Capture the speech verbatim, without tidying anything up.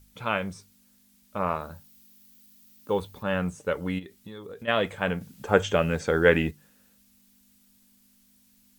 times uh, those plans that we, you know, Nally kind of touched on this already.